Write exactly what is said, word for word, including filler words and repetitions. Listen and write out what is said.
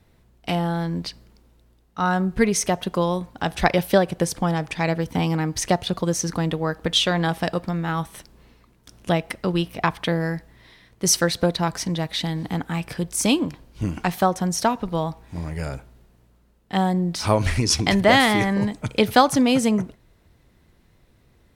And I'm pretty skeptical. I've tried, I feel like at this point I've tried everything and I'm skeptical this is going to work. But sure enough, I opened my mouth like a week after this first Botox injection and I could sing. Hmm. I felt unstoppable. Oh my God. And how amazing. And did then that feel? It felt amazing.